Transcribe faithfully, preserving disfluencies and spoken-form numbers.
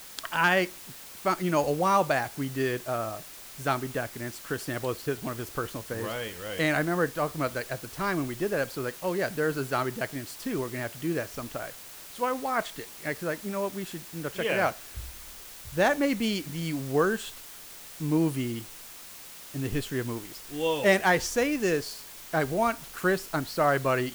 I, found, you know, a while back we did uh, Zombie Decadence. Chris Sample is his, one of his personal faves. Right, right. And I remember talking about that at the time when we did that episode, like, oh yeah, there's a Zombie Decadence two. We're gonna have to do that sometime. So I watched it. I was like, you know what, we should you know, check yeah. it out. That may be the worst movie in the history of movies. Whoa. And I say this, I want Chris, I'm sorry, buddy.